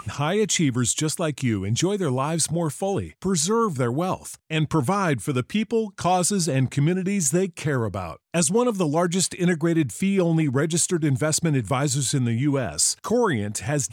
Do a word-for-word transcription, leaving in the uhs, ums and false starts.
High achievers just like you enjoy their lives more fully, preserve their wealth, and provide for the people, causes, and communities they care about. As one of the largest integrated fee-only registered investment advisors in the U S, Corient has